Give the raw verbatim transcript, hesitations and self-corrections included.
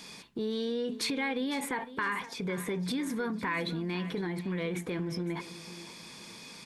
e tiraria essa parte dessa desvantagem, né, que nós mulheres temos no mercado.